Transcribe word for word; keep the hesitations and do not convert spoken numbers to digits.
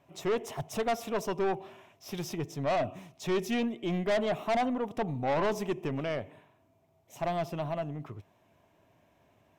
죄 자체가 싫어서도 싫으시겠지만 죄 지은 인간이 하나님으로부터 멀어지기 때문에 사랑하시는 하나님은 그것